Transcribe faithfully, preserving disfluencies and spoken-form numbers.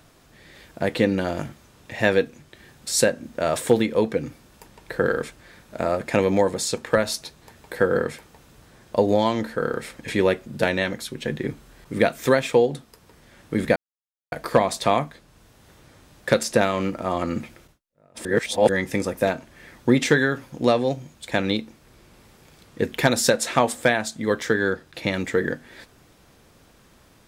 I can uh, have it set uh, fully open curve, uh, kind of a more of a suppressed curve, a long curve if you like dynamics, which I do. We've got threshold, we've got crosstalk, cuts down on triggering, things like that. Retrigger level, it's kind of neat. It kind of sets how fast your trigger can trigger.